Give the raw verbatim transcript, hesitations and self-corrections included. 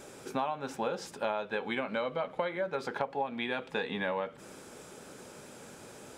It's not on this list uh, that we don't know about quite yet. There's a couple on Meetup that, you know,